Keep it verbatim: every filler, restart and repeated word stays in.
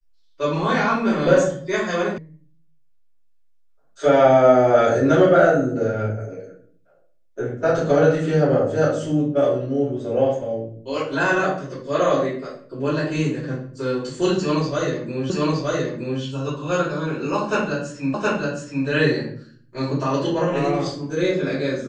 طب ما هو يا عم بس. فيها حيوانات. ف انما بقى ال... ال- بتاعت القاهرة دي فيها بقى فيها أسود بقى ونمور وزرافة و... بقول- لا لا، بتاعت القاهرة دي بتاعت، بقول لك ايه، ده كانت طفولتي وانا صغير، مش وانا صغير مش بتاعت القاهرة كمان، الاكتر بتاعت اسكندرية، اكتر بتاعت اسكندرية. انا كنت على طول بروح العيد في اه. اسكندرية في الاجازة.